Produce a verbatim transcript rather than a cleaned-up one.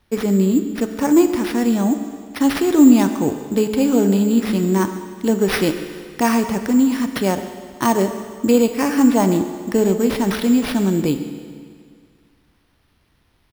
लोगोनि जोबथारनाय थासारियाव सासे रौनियाखौ दैथायहरनायनि जेंना लोगोसे गाहाय थाखोनि हाथियार आरो बेरेखा हान्जानि गोरोबै सानस्रिनि सोमोन्दै।